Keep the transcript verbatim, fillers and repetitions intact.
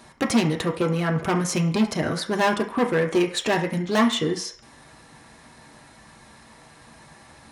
Bettina took in the unpromising details without a quiver of the extravagant lashes.